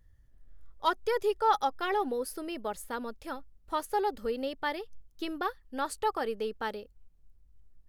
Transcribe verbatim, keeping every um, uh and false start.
ଅତ୍ୟଧିକ ଅକାଳ ମୌସୁମୀ ବର୍ଷା ମଧ୍ୟ ଫସଲ ଧୋଇ ନେଇପାରେ କିମ୍ବା ନଷ୍ଟ କରିଦେଇପାରେ ।